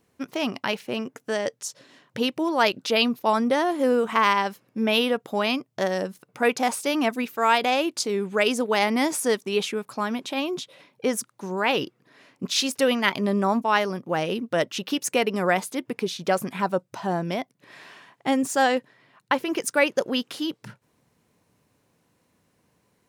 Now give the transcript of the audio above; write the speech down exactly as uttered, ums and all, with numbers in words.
thing. I think that people like Jane Fonda, who have made a point of protesting every Friday to raise awareness of the issue of climate change, is great. And she's doing that in a non-violent way, but she keeps getting arrested because she doesn't have a permit. And so I think it's great that we keep